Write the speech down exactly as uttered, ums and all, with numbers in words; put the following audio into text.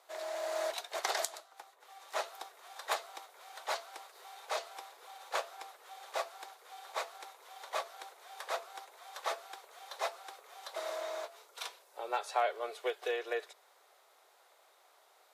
And that's how it runs with the lid.